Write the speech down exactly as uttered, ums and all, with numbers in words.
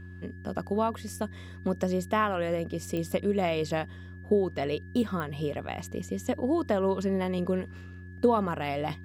tota, kuvauksissa, mutta siis täällä oli jotenkin siis se yleisö huuteli ihan hirveästi. Siis se huutelu sinne niin kuin tuomareille